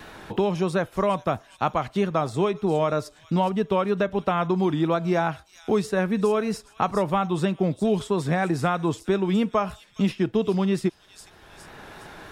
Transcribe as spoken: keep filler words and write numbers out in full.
Doutor José Frota, a partir das oito horas, no auditório deputado Murilo Aguiar. Os servidores, aprovados em concursos realizados pelo INPAR, Instituto Municipal